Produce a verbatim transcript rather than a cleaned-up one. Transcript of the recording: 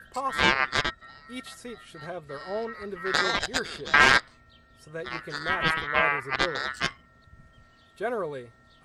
possible. Each seat should have their own individual gear shift so that you can match the rider's ability. Generally,